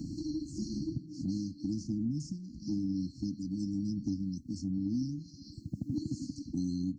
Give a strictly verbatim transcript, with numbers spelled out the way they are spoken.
La experiencia hermosa, eh, fue también un antes y un después en mi vida. Eh,